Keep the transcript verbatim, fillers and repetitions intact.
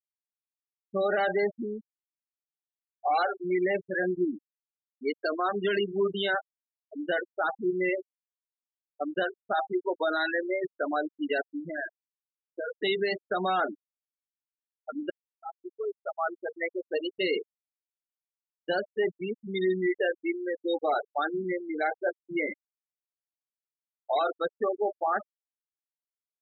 छोरा देसी और नीले फिरंगी, ये तमाम जड़ी बूटियां हमदर्द साफी में हमदर्द साफी को बनाने में इस्तेमाल की जाती हैं। तरतीब इस्तेमाल। हमदर्द साफी को इस्तेमाल करने के तरीके: दस से बीस मिलीलीटर दिन में दो बार पानी में मिलाकर पिएं और बच्चों को पाँच